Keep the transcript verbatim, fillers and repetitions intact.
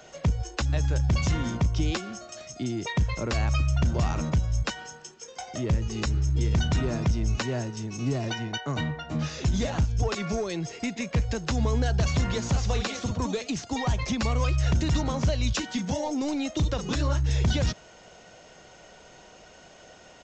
Это Ти Кей и Рэп Бар. Я один, я, я один, я один, я один, uh. Я полевоин, и ты как-то думал на досуге со своей супругой из кулак геморрой. Ты думал залечить его, ну не тут-то было. Я